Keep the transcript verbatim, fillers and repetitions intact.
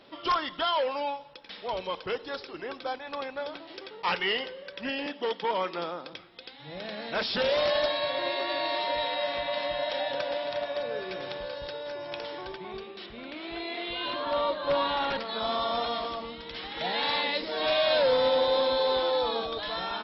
jó ìgbẹ́ ọ̀run wọn mọ̀ pé Jésù ní ń bẹ nínú iná àní ní gbogbo ọ̀nà ẹ ṣé.